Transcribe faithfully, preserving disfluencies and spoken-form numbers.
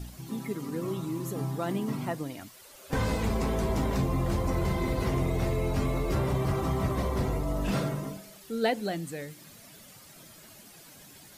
He could really use a running headlamp. Lead Lenser.